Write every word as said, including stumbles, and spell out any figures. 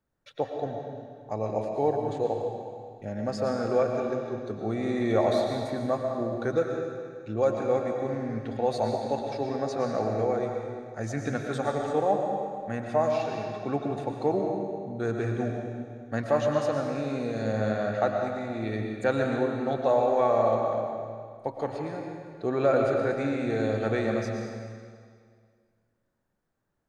مش تحكم على الأفكار بسرعة. يعني مثلا الوقت اللي انتوا بتبقوا ايه عاصرين فيه دماغكم وكده، الوقت اللي هو بيكون انتوا خلاص عندكم ضغط شغل مثلا، او اللي هو ايه عايزين تنفذوا حاجة بسرعة، ما ينفعش انتوا كلكم بتفكروا ب- بهدوء. ما ينفعش مثلا ايه آه، حد يجي يتكلم يقول نقطة هو فكر فيها، تقول له لا الفكرة دي آه، غبية مثلا.